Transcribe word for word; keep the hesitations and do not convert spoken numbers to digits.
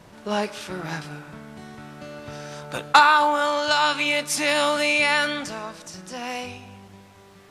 like forever, but I will love you till the end of today.